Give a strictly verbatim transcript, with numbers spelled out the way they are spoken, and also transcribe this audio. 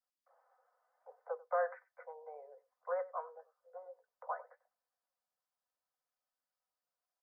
The birch canoe split on the smooth planks.